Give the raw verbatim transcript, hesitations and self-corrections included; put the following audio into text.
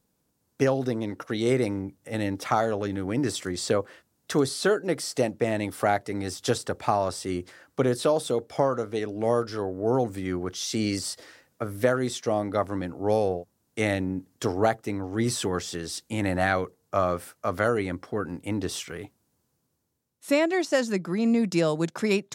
building and creating an entirely new industry. So to a certain extent, banning fracking is just a policy, but it's also part of a larger worldview which sees a very strong government role in directing resources in and out of a very important industry. Sanders says the Green New Deal would create